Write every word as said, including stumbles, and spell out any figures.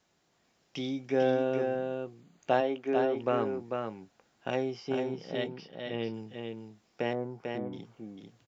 Tiga Tiger Balm Hygin X and Pansy